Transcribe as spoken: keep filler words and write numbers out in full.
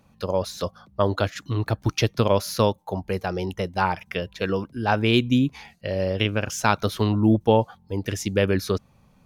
rosso, ma un cac un cappuccetto rosso completamente dark, cioè lo la vedi, ehm, riversato su un lupo mentre si beve il suo